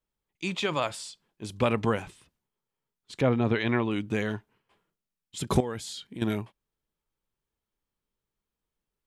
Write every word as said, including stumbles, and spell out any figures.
Each of us is but a breath. It's got another interlude there. It's the chorus, you know.